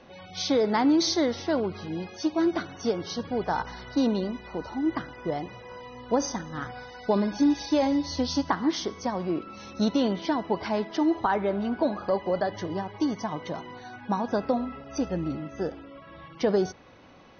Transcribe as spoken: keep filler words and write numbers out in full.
是南宁市税务局机关党建支部的一名普通党员。我想啊，我们今天学习党史教育，一定绕不开中华人民共和国的主要缔造者毛泽东这个名字。这位